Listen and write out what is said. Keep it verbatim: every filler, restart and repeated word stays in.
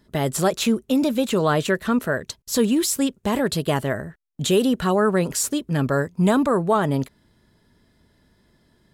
Beds let you individualize your comfort, so you sleep better together. J D Power ranks Sleep Number number one in